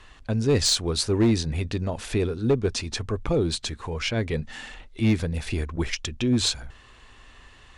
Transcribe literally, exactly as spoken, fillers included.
and this was the reason he did not feel at liberty to propose to Korchagin, even if he had wished to do so.